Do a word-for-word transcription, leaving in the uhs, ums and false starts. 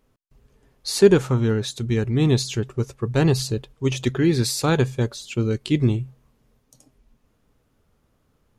Cidofovir is to be administered with probenecid, which decreases side effects to the kidney.